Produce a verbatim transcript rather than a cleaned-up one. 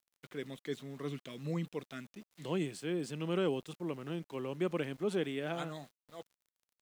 Creemos que es un resultado muy importante. No, y ese, ese número de votos, por lo menos en Colombia, por ejemplo, sería... Ah, no, no.